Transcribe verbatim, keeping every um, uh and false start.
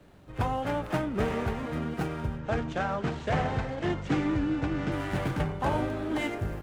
All of her moves, her childish attitude.